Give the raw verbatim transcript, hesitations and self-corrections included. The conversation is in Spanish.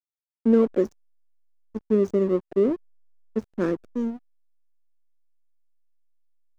No, pues, ¿puede ser Goku? Pues cada quien.